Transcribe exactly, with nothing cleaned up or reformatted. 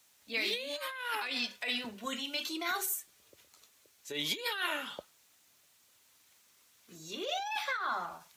You're yeah. Are you are you Woody Mickey Mouse? Say yeah. Yeah.